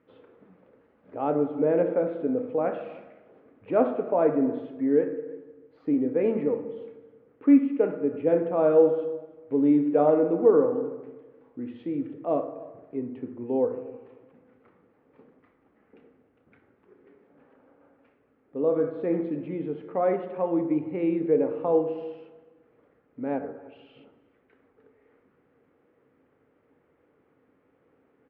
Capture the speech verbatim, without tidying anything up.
God was manifest in the flesh, justified in the Spirit, seen of angels, preached unto the Gentiles, believed on in the world, received up into glory. Beloved saints in Jesus Christ, how we behave in a house matters.